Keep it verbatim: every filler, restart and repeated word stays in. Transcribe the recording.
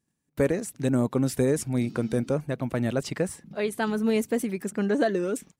Pérez, de nuevo con ustedes, muy contento de acompañar a las chicas. Hoy estamos muy específicos con los saludos.